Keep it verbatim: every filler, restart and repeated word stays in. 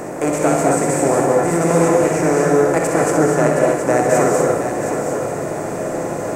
H five six four. In the motion picture, express first that, that sort of